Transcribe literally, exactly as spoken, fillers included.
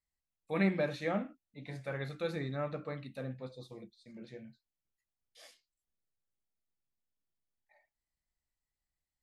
Fue una inversión y que se te regresó todo ese dinero, no te pueden quitar impuestos sobre tus inversiones.